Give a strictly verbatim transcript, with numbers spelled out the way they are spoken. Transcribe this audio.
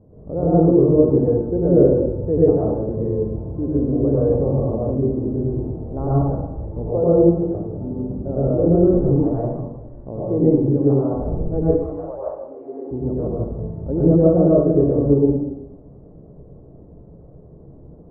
那如果说这个真的被打的这个是不会来状况的话，可以就是拉伞，关于强度，呃，应该说强度还好，哦，建议是用拉伞，那就相关一些技巧吧，啊，你只要看到这个角度。